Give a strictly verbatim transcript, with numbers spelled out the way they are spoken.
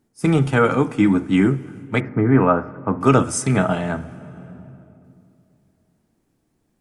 Singing karaoke with you makes me realize how good of a singer I am.